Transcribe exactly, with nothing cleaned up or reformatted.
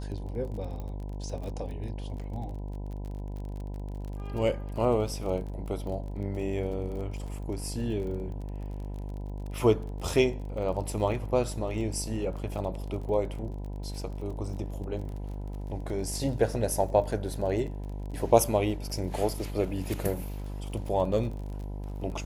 très ouvert, bah ça va t'arriver tout simplement. Ouais, ouais, ouais, c'est vrai, complètement. Mais euh, je trouve qu'aussi, euh, il faut être prêt euh, avant de se marier. Il faut pas se marier aussi et après faire n'importe quoi et tout, parce que ça peut causer des problèmes. Donc euh, si une personne ne se sent pas prête de se marier, il faut pas se marier, parce que c'est une grosse responsabilité quand même, surtout pour un homme. Donc je